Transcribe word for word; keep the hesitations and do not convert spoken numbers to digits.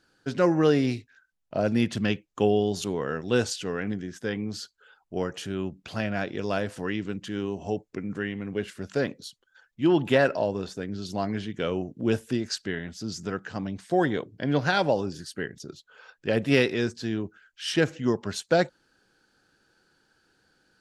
there's no really uh, need to make goals or lists or any of these things, or to plan out your life, or even to hope and dream and wish for things. You will get all those things as long as you go with the experiences that are coming for you, and you'll have all these experiences. The idea is to shift your perspective